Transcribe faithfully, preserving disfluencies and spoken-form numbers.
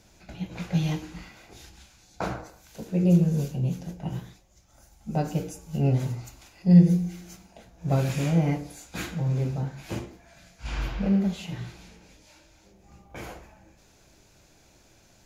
Payat na payat. So, pwede mo naman ganito para bagets tingnan. Bagets. O, diba? Ganda siya.